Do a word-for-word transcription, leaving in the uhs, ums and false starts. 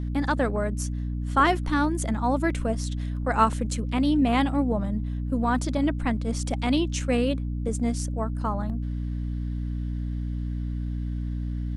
In other words, five pounds and Oliver Twist were offered to any man or woman who wanted an apprentice to any trade, business, or calling.